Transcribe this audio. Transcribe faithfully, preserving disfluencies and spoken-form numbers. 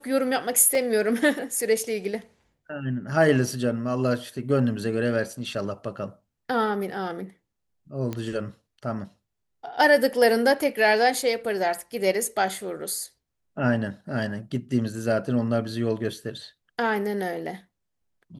yorum yapmak istemiyorum süreçle ilgili. Aynen. Hayırlısı canım. Allah işte gönlümüze göre versin inşallah bakalım. Amin amin. Oldu canım. Tamam. Aradıklarında tekrardan şey yaparız artık gideriz başvururuz. Aynen. Aynen. Gittiğimizde zaten onlar bizi yol gösterir. Aynen öyle.